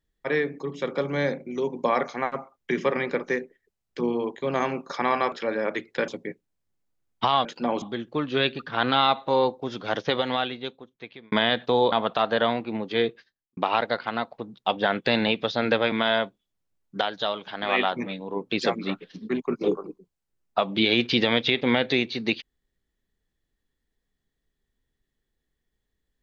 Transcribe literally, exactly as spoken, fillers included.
हमारे group circle में लोग बाहर खाना प्रेफर नहीं करते, तो क्यों ना हम खाना वाना चला जाए अधिकतर सके, हाँ जितना हो सके। बिल्कुल, जो है कि खाना आप कुछ घर से बनवा लीजिए। कुछ देखिए, मैं तो मैं बता दे रहा हूँ कि मुझे बाहर का खाना खुद आप जानते हैं नहीं पसंद है भाई। मैं दाल चावल खाने नहीं वाला आदमी हूँ, रोटी जानता, सब्जी। बिल्कुल तो बिल्कुल। अब यही चीज हमें चाहिए, तो मैं तो ये चीज देखी